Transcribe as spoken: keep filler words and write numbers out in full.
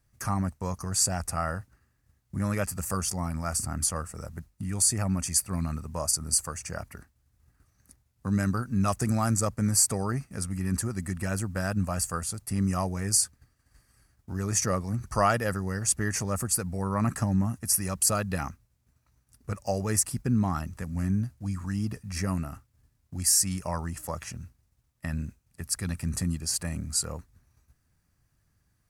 comic book or satire. We only got to the first line last time, sorry for that, but you'll see how much he's thrown under the bus in this first chapter. Remember, nothing lines up in this story as we get into it. The good guys are bad and vice versa. Team Yahweh's really struggling. Pride everywhere, spiritual efforts that border on a coma. It's the upside down. But always keep in mind that when we read Jonah, we see our reflection. And it's going to continue to sting, so